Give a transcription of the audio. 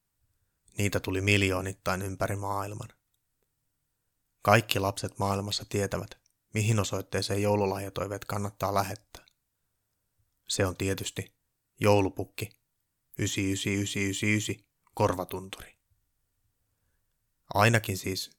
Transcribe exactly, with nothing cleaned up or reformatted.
Niitä tuli miljoonittain ympäri maailman. Kaikki lapset maailmassa tietävät, mihin osoitteeseen joululahjatoiveet kannattaa lähettää. Se on tietysti joulupukki yhdeksän yhdeksän yhdeksän yhdeksän yhdeksän korvatunturi. Ainakin siis